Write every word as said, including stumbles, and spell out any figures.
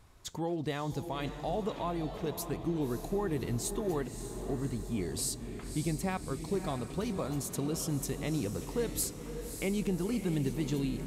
Scroll down to find all the audio clips that Google recorded and stored over the years. You can tap or click on the play buttons to listen to any of the clips, and you can delete them individually